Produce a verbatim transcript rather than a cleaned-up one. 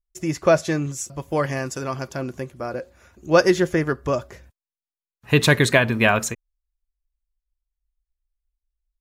these questions beforehand so they don't have time to think about it. What is your favorite book? Hitchhiker's Guide to the Galaxy.